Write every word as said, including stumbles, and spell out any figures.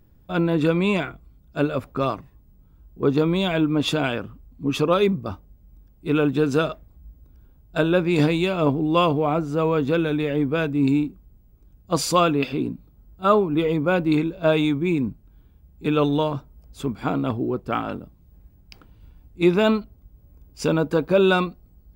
أن جميع الأفكار وجميع المشاعر مشرئبة إلى الجزاء الذي هيأه الله عز وجل لعباده الصالحين أو لعباده الآيبين إلى الله سبحانه وتعالى. إذن سنتكلم